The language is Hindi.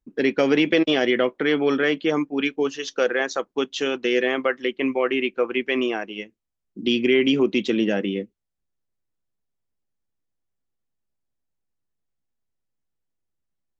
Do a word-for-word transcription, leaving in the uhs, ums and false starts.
रिकवरी पे नहीं आ रही है। डॉक्टर ये बोल रहे हैं कि हम पूरी कोशिश कर रहे हैं, सब कुछ दे रहे हैं, बट लेकिन बॉडी रिकवरी पे नहीं आ रही है, डिग्रेड ही होती चली जा रही है।